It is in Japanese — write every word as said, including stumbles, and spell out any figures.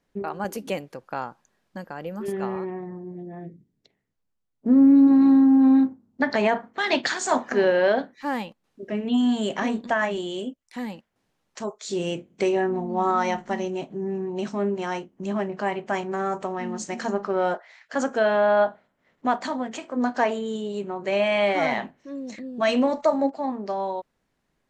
か、まあ事件とか、なんかありまうすか？ーん。うーん。なんかやっぱり家はい。族はい。にうん会いたうんうん。いはい。時っていううんのは、やっぱうんうん。りね、うん、日本にあい日本に帰りたいなと思ういますね。家んうん。族家族、まあ、多分結構仲いいのはい。で、うんうまあ、ん。妹も今度